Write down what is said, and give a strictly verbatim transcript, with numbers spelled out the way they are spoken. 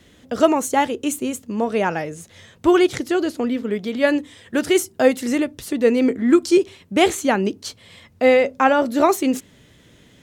romancière et essayiste montréalaise. Pour l'écriture de son livre Le Guélion, l'autrice a utilisé le pseudonyme Louki Bersianic. Euh, alors, durant ses